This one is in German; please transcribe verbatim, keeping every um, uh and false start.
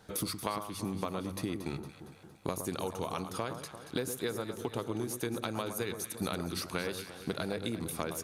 zu sprachlichen Banalitäten. Was den Autor antreibt, lässt er seine Protagonistin einmal selbst in einem Gespräch mit einer ebenfalls